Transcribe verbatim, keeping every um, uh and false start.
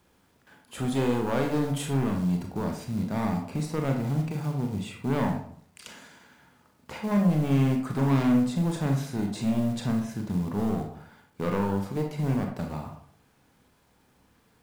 주제 Why Don't You Love Me 듣고 왔습니다. 키스더라디오 함께 하고 계시고요. 태원님이 그동안 친구 찬스, 지인 찬스 등으로 여러 소개팅을 받다가